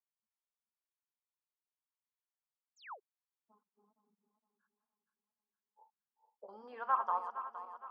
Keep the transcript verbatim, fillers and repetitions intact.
언니 이러다가 나